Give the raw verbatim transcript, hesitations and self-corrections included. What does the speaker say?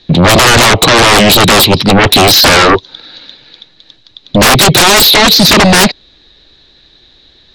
Weather and Alcoa usually does with the rookies, so maybe Powell starts instead of Max.